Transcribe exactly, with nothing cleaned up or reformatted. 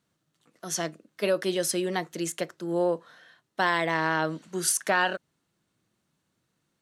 O sea, creo que yo soy una actriz que actuó para buscar